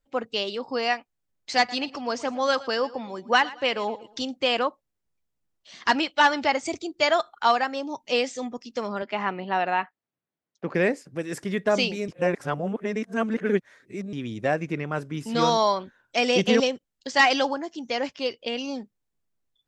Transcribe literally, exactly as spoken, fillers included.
porque ellos juegan, o sea, tienen como ese modo de juego como igual, pero Quintero, a mí, a mi parecer, Quintero ahora mismo es un poquito mejor que James, la verdad. ¿Tú crees? Pues es que yo también, actividad y tiene más visión. No, él, él, tiene... él, o sea, lo bueno de Quintero es que él